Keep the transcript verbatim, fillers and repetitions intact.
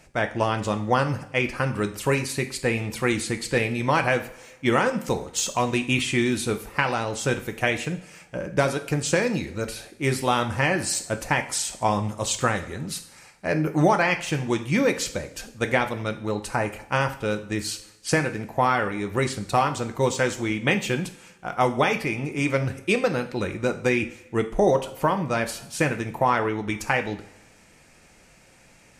back lines on one eight hundred three one six three one six. You might have your own thoughts on the issues of halal certification. Uh, does it concern you that Islam has a tax on Australians? And what action would you expect the government will take after this Senate inquiry of recent times? And of course, as we mentioned, uh, awaiting even imminently that the report from that Senate inquiry will be tabled